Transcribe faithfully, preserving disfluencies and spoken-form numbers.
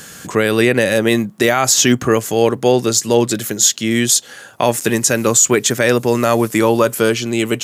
really, innit? I mean, they are super affordable. There's loads of different S K Us of the Nintendo Switch available now with the OLED version, the original